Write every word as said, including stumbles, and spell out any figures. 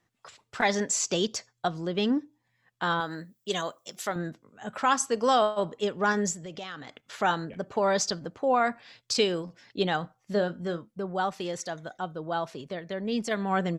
present state of living. Um, you know, from across the globe, it runs the gamut from yeah. the poorest of the poor to, you know, the the the wealthiest of the of the wealthy. Their their needs are more than